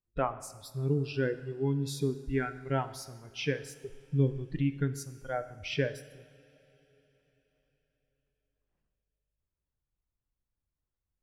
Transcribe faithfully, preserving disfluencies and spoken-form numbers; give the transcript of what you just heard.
Танцем снаружи от него несет пьяным рамсом отчасти, но внутри концентратом счастья.